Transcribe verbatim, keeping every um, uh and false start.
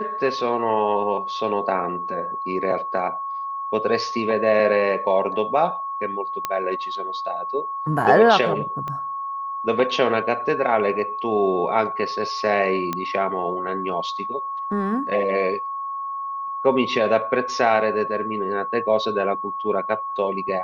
Sono, sono tante in realtà. Potresti vedere Cordoba, che è molto bella e ci sono stato, dove Bella c'è un- Cordoba. dove c'è una cattedrale che tu, anche se sei, diciamo, un agnostico, Mm? eh, cominci ad apprezzare determinate cose della cultura cattolica